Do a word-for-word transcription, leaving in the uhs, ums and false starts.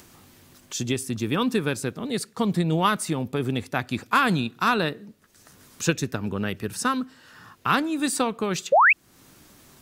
trzydziesty dziewiąty werset, on jest kontynuacją pewnych takich ani, ale przeczytam go najpierw sam. Ani wysokość,